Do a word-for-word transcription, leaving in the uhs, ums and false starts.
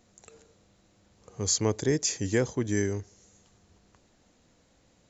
смотреть я худею